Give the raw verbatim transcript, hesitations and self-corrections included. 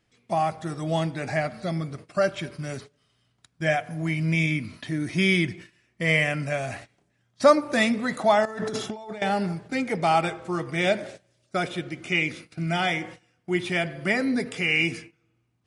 spots are the ones that have some of the preciousness that we need to heed. And uh, some things require us to slow down and think about it for a bit, such as the case tonight, which had been the case